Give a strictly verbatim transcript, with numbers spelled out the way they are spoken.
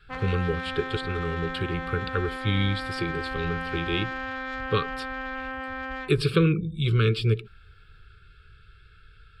come and watched it just in a normal two D print. I refuse to see this film in three D. But it's a film you've mentioned, like,